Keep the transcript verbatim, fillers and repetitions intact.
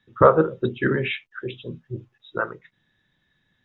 The prophet of the Jewish, Christian and Islamic.